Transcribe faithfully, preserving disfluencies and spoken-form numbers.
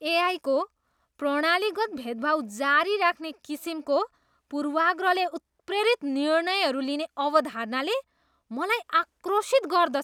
एआईको प्रणालीगत भेदभाव जारी राख्ने किसिमको पूर्वाग्रहले उत्प्रेरित निर्णयहरू लिने अवधारणाले मलाई आक्रोशित गर्दछ।